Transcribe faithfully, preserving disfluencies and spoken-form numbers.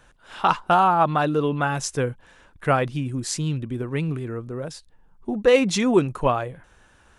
"Ha ha, my little master!" cried he who seemed to be the ringleader of the rest. "Who bade you inquire?"